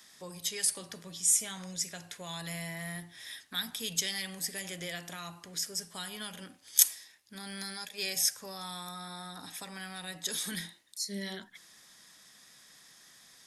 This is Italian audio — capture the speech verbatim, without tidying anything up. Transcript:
Pochi, cioè io ascolto pochissima musica attuale, ma anche i generi musicali della trap, queste cose qua, io non, non- non riesco a, a farmene una ragione. Sì.